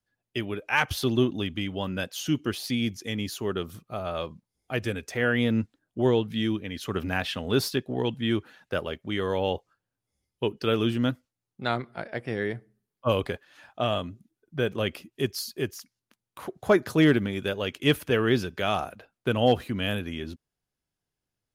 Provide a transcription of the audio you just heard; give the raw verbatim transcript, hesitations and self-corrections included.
it would absolutely be one that supersedes any sort of uh, identitarian worldview, any sort of nationalistic worldview that like we are all. Oh, did I lose you, man? No, I'm, I, I can hear you. Oh, okay. Um, that like it's it's qu- quite clear to me that like if there is a God, then all humanity is